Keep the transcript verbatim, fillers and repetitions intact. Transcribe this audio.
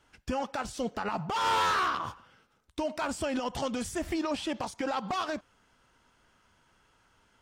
T'es en caleçon, t'as la barre. Ton caleçon, il est en train de s'effilocher parce que la barre est...